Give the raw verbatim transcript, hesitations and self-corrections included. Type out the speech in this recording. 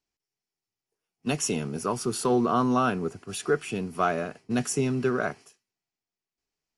Nexium is also sold online with a prescription via Nexium Direct.